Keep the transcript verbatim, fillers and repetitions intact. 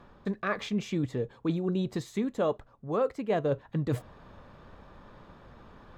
an action shooter where you will need to suit up, work together, and defend